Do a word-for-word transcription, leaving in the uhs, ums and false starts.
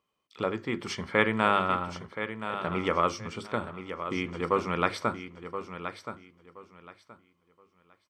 Δηλαδή τι, τους συμφέρει να, τους συμφέρει να, να μην διαβάζουν ουσιαστικά, να μην διαβάζουν, ή να διαβάζουν ελάχιστα, ή να διαβάζουν ελάχιστα, ή να διαβάζουν ελάχιστα.